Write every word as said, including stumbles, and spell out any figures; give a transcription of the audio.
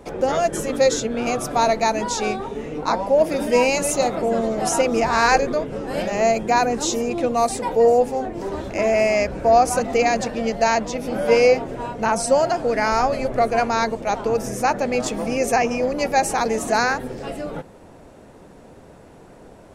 Importantes investimentos para garantir a convivência com o semiárido, né, garantir que o nosso povo é, possa ter a dignidade de viver na zona rural, e o programa Água para Todos exatamente visa aí universalizar